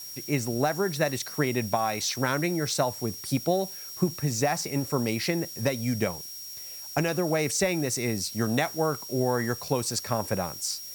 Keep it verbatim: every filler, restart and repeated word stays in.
is leverage that is created by surrounding yourself with people who possess information that you don't. Another way of saying this is your network or your closest confidants.